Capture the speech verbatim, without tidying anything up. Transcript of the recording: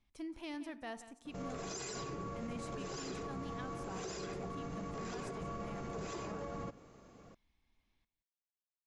Tin pans are best to keep milk, and they should be painted on the outside to keep them from rusting when they are poured.